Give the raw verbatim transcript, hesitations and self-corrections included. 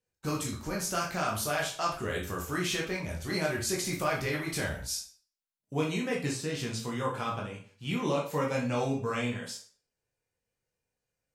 Go to quince.com slash upgrade for free shipping and three sixty-five day returns. When you make decisions for your company, you look for the no-brainers.